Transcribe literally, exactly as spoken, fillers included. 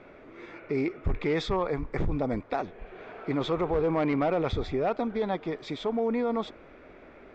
eh, porque eso es, es fundamental. Y nosotros podemos animar a la sociedad también a que, si somos unidos, nos